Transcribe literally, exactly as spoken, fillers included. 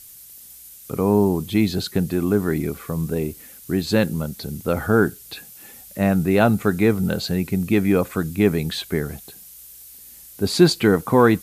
But oh, Jesus can deliver you from the resentment and the hurt and the unforgiveness, and he can give you a forgiving spirit. The sister of Corrie